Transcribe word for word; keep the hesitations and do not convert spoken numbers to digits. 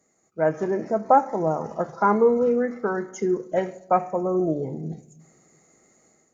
Residents of Buffalo are commonly referred to as Buffalonians.